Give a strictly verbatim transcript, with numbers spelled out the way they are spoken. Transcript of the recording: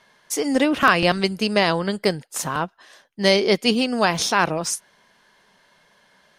Oes unrhyw rhai am fynd i mewn yn gyntaf, neu ydy hi'n well aros?